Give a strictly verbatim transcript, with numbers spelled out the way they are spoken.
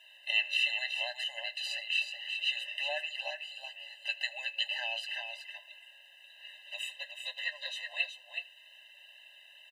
And she went right through her to say she was bloody lucky that there weren't any cars cars coming. The, the, the, the pedal just went, went.